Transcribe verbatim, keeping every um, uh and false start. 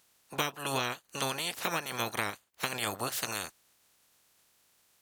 बाबलुआ न'नि खामानि मावग्रा आंनियावबो सोङो।